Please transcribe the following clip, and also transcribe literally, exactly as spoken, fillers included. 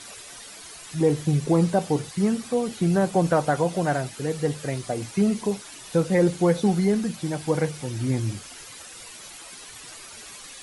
del cincuenta por ciento, China contraatacó con aranceles del treinta y cinco por ciento, entonces él fue subiendo y China fue respondiendo.